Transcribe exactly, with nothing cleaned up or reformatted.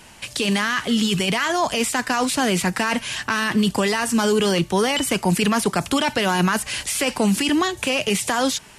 quien ha liderado esta causa de sacar a Nicolás Maduro del poder. Se confirma su captura, pero además se confirma que Estados